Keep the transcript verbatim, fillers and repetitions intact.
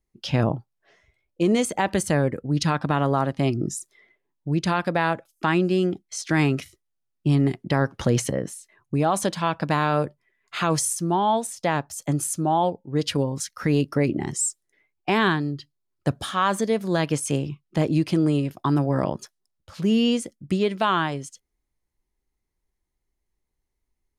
kill. In this episode, we talk about a lot of things. We talk about finding strength in dark places. We also talk about how small steps and small rituals create greatness and the positive legacy that you can leave on the world. Please be advised